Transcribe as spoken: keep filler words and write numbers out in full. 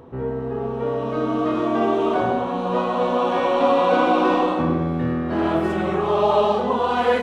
After all my